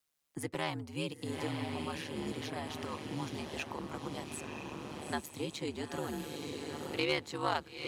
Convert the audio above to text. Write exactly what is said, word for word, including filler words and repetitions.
Запираем дверь и идем по машине, решая, что можно и пешком прогуляться. Навстречу идет Ронни. «Привет, чувак!»